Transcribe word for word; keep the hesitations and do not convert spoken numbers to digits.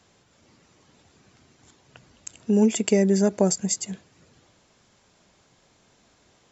мультики о безопасности